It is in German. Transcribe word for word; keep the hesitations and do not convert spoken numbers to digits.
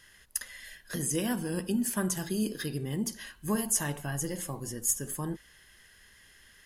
Reserve-Infanterie-Regiment, wo er zeitweise der Vorgesetzte von